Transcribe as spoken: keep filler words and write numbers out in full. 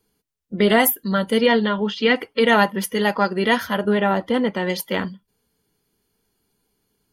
Beraz, material nagusiak erabat bestelakoak dira jarduera batean eta bestean.